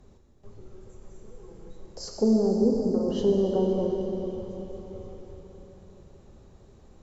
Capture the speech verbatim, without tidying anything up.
скоро один брошенный магазин.